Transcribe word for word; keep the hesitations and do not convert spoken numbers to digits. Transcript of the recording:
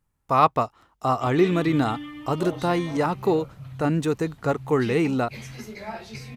ಪಾಪ ಆ ಅಳಿಲ್ಮರಿನ ಅದ್ರ್ ತಾಯಿ ಯಾಕೋ ತನ್ ಜೊತೆಗ್ ಕರ್ಕೊಳ್ಲೇ ಇಲ್ಲ.